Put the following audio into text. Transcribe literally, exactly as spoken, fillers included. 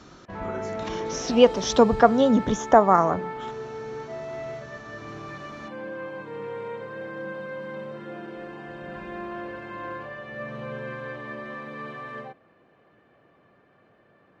Света, чтобы ко мне не приставала.